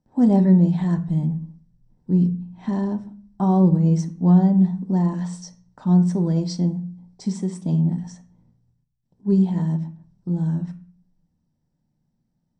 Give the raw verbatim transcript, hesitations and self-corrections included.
Whatever may happen, we have always one last consolation to sustain us. We have love.